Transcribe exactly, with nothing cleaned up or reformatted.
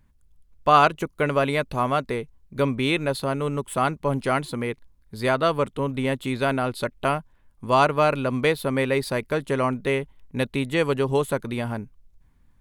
ਭਾਰ ਚੁੱਕਣ ਵਾਲੀਆਂ ਥਾਵਾਂ 'ਤੇ ਗੰਭੀਰ ਨਸਾਂ ਨੂੰ ਨੁਕਸਾਨ ਪਹੁੰਚਾਉਣ ਸਮੇਤ ਜ਼ਿਆਦਾ ਵਰਤੋਂ ਦੀਆਂ ਚੀਜ਼ਾਂ ਨਾਲ ਸੱਟਾਂ, ਵਾਰ ਵਾਰ ਲੰਬੇ ਸਮੇਂ ਲਈ ਸਾਈਕਲ ਚਲਾਉਣ ਦੇ ਨਤੀਜੇ ਵਜੋਂ ਹੋ ਸਕਦੀਆਂ ਹਨ।